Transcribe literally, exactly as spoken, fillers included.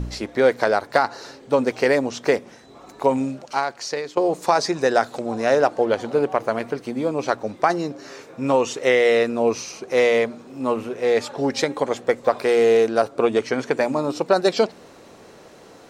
municipio de Calarcá, donde queremos que con acceso fácil de la comunidad y de la población del departamento del Quindío nos acompañen, nos, eh, nos, eh, nos eh, escuchen con respecto a que las proyecciones que tenemos en nuestro plan de acción.